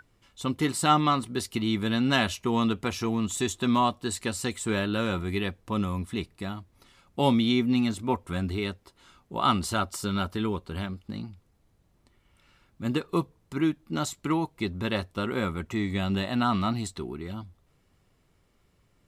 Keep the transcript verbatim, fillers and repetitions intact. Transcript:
som tillsammans beskriver en närstående persons systematiska sexuella övergrepp på en ung flicka, omgivningens bortvändhet och ansatserna till återhämtning. Men det uppbrutna språket berättar övertygande en annan historia.